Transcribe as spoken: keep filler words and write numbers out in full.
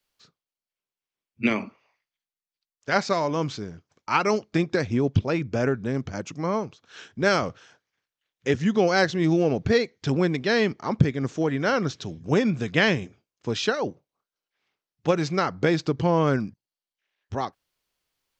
No. That's all I'm saying. I don't think that he'll play better than Patrick Mahomes. Now, if you're going to ask me who I'm going to pick to win the game, I'm picking the 49ers to win the game for sure. But it's not based upon Brock